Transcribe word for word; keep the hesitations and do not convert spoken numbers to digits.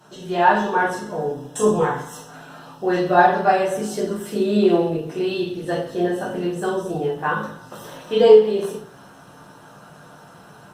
de viagem, o Márcio, o, o Márcio, o Eduardo vai assistindo filme, clipes aqui nessa televisãozinha, tá? E daí tem esse